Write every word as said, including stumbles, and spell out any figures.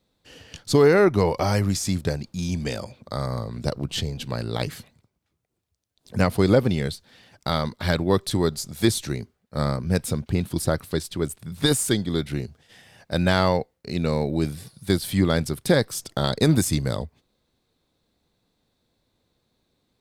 So a year ago, I received an email um, that would change my life. Now, for eleven years, um, I had worked towards this dream, um, had some painful sacrifice towards this singular dream. And now, you know, with this few lines of text uh, in this email,